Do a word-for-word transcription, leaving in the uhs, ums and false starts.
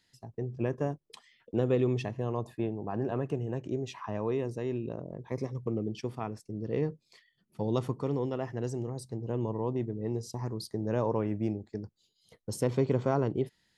ساعتين ثلاثه، انما باقي اليوم مش عارفين هنقعد فين. وبعدين الاماكن هناك ايه، مش حيويه زي ال- الحاجات اللي احنا كنا بنشوفها على اسكندريه. فوالله فكرنا قلنا لا احنا لازم نروح اسكندريه المره دي، بما ان الساحل واسكندريه قريبين وكده. بس هي الفكره فعلا ايه،